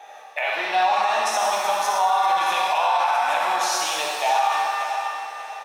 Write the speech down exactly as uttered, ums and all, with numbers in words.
Every now and then something comes along and you think, oh, I've never seen it that